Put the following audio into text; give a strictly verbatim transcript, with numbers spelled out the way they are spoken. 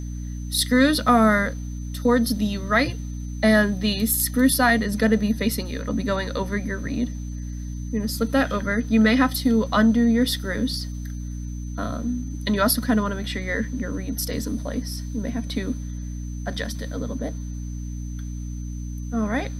Screws are towards the right, and the screw side is going to be facing you. It'll be going over your reed. You're going to slip that over. You may have to undo your screws. Um, and you also kind of want to make sure your, your reed stays in place. You may have to adjust it a little bit. Alright,